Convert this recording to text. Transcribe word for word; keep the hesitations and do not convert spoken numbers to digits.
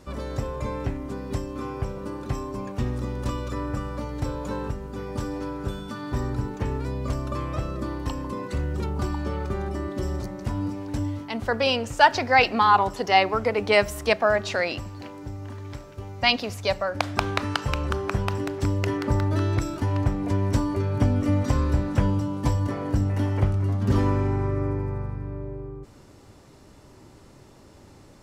And for being such a great model today, we're going to give Skipper a treat. Thank you, Skipper.